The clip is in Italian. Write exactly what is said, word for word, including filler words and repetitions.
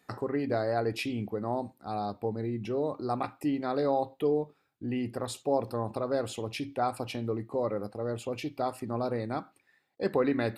la corrida è alle cinque, no? A pomeriggio, la mattina alle otto li trasportano attraverso la città, facendoli correre attraverso la città fino all'arena, e poi li mettono